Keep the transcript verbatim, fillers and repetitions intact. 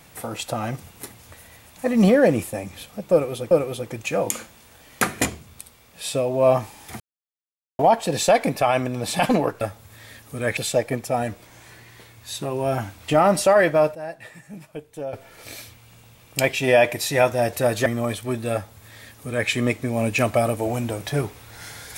first time. I didn't hear anything, so I thought it was like, thought it was like a joke. So uh, I watched it a second time, and the sound worked with extra second time. So uh, John, sorry about that, but uh, actually I could see how that uh, jamming noise would uh, would actually make me want to jump out of a window too.